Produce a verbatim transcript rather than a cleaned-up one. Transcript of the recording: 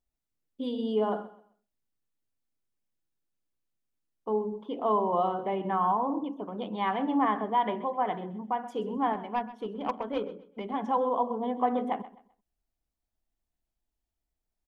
thì ừ, thì ở đấy nó nhịp sống nó nhẹ nhàng ấy, nhưng mà thật ra đấy không phải là điểm tham quan chính, mà nếu mà chính thì ông có thể đến Hàng Châu, ông có coi nhập trận.